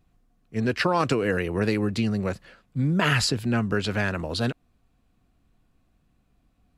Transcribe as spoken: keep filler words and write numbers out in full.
in the Toronto area where they were dealing with massive numbers of animals. And